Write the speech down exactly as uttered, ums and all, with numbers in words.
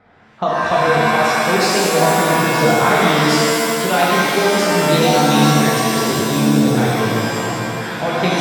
Help cover the cost of hosting or offering things that I use so that I can focus on getting amazing experience with you and my